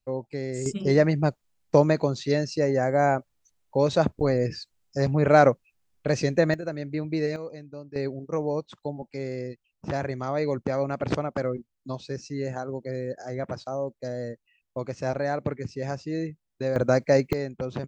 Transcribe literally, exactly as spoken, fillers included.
o que Sí, ella misma tome conciencia y haga cosas, pues es muy raro. Recientemente también vi un video en donde un robot como que se arrimaba y golpeaba a una persona, pero no sé si es algo que haya pasado que, o que sea real, porque si es así, de verdad que hay que entonces